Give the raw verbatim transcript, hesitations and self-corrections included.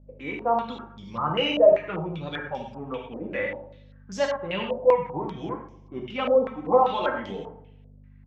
এই কামটো ইমানেই দায়িত্বহীনভাৱে সম্পূৰ্ণ কৰিলে যে তেওঁলোকৰ ভুলবোৰ এতিয়া মই শুধৰাব লাগিব।